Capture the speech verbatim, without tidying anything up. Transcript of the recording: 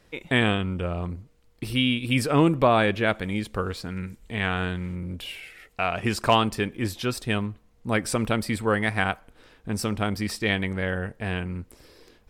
And um, he he's owned by a Japanese person, and uh, his content is just him. Like, sometimes he's wearing a hat, and sometimes he's standing there, and